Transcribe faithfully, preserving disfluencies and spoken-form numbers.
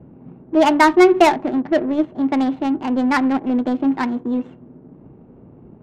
The endorsement failed to include Rees' information and did not note limitations on its use.